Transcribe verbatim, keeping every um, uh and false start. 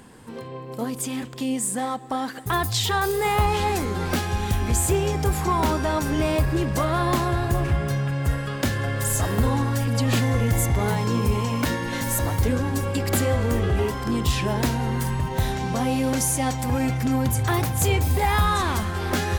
Твой терпкий запах от Шанель висит у входа в летний бар. Со мной дежурит спаниель, смотрю, и к телу липнет жар. Боюсь отвыкнуть от тебя,